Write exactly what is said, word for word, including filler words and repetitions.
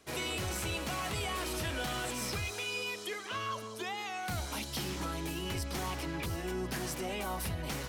They often hit